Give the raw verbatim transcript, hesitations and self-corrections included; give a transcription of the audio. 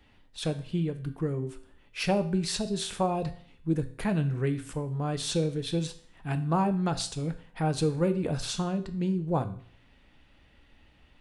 said he of the Grove, shall be satisfied with a canonry for my services, and my master has already assigned me one.